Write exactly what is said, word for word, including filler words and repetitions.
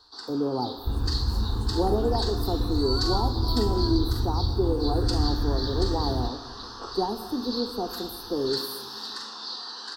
in their life. Whatever that looks like for you, what can you stop doing right now for a little while just to give yourself some space